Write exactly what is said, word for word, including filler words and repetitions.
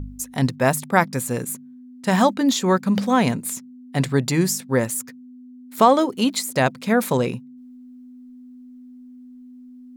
and best practices to help ensure compliance and reduce risk. Follow each step carefully.